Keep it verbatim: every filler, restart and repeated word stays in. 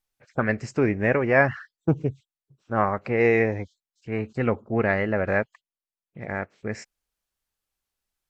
prácticamente es tu dinero ya. No, qué, qué, qué locura, eh, la verdad. Ya, pues